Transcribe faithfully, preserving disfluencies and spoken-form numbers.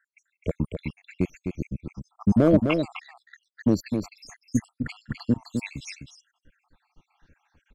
more, more,